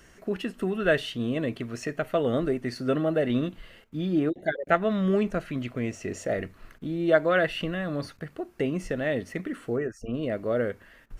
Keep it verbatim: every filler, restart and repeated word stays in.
curte tudo da China, que você tá falando aí, tá estudando mandarim, e eu, cara, tava muito afim de conhecer, sério. E agora a China é uma superpotência, né? Sempre foi assim, e agora